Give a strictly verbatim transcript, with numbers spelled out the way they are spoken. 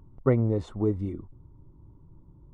bring this with you.